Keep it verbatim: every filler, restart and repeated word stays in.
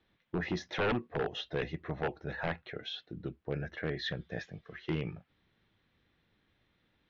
With his troll post, uh, he provoked the hackers to do penetration testing for him.